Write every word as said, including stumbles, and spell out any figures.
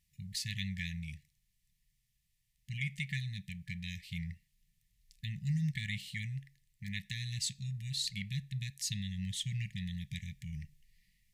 ug Sarangani. Politikal nga pagkabahin. Ang unom ka rehiyon nga natala sa ubos gibat-bat sa mga musunod nga mga parapon.